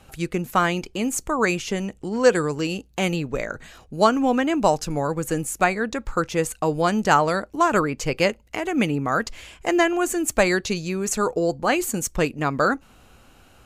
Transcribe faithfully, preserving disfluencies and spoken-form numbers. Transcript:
You can find inspiration literally anywhere. One woman in Baltimore was inspired to purchase a one dollar lottery ticket at a mini mart and then was inspired to use her old license plate number